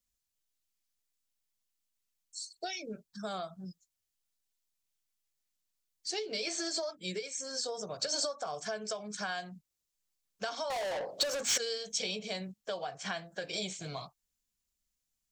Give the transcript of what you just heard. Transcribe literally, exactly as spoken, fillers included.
所以，哈、嗯，所以你的意思是说，你的意思是说什么？就是说早餐、中餐，然后就是吃前一天的晚餐的意思吗？